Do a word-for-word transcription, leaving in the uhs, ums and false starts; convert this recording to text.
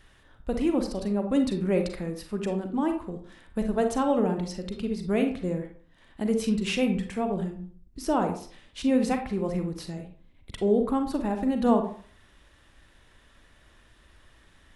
But he was totting up winter greatcoats for John and Michael, with a wet towel around his head to keep his brain clear, and it seemed a shame to trouble him. Besides, she knew exactly what he would say. It all comes of having a dog.